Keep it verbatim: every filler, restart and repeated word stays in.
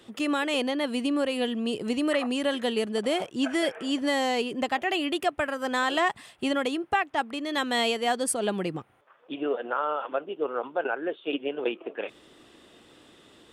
முக்கியமான என்னென்ன விதிமுறைகள் மீ விதிமுறை மீறல்கள் இருந்தது, இது இது இந்த கட்டடம் இடிக்கப்படுறதுனால இதனோட இம்பாக்ட் அப்படின்னு நம்ம எதையாவது சொல்ல முடியுமா? இது நான் வந்து இது ஒரு ரொம்ப நல்ல செய்தின்னு வைத்துக்கிறேன்.